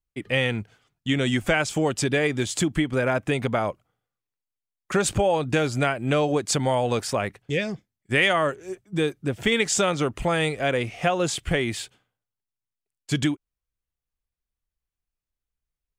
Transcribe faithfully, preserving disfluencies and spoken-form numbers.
And, you know, you fast forward today, there's two people that I think about. Chris Paul does not know what tomorrow looks like. Yeah. They are the, the Phoenix Suns are playing at a hellish pace to do